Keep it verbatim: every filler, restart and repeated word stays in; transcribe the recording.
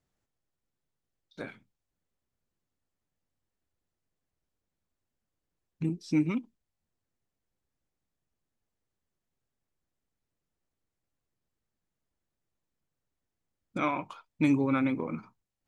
Ujú. No, ninguna, ninguna.